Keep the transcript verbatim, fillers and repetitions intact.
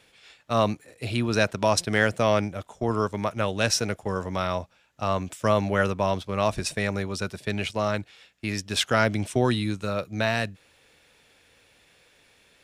Um, he was at the Boston Marathon a quarter of a mile, no, less than a quarter of a mile um, from where the bombs went off. His family was at the finish line. He's describing for you the mad